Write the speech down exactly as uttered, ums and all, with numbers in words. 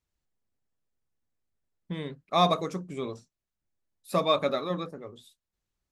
Hmm. Aa bak o çok güzel olur. Sabaha kadar da orada takılırız.